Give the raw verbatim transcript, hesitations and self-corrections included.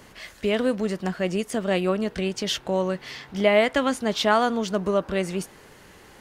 Первый будет находиться в районе третьей школы. Для этого сначала нужно было произвести